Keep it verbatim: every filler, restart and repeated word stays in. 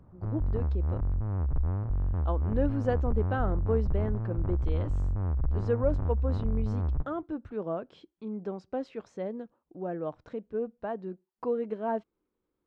groupe de K-pop. Alors, ne vous attendez pas à un boys band comme B T S. The Rose propose une musique un peu plus rock, ils ne dansent pas sur scène, ou alors très peu, pas de chorégraphie.